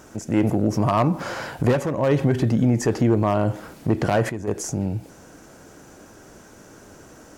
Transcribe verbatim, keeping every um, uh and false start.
ins Leben gerufen haben. Wer von euch möchte die Initiative mal mit drei, vier Sätzen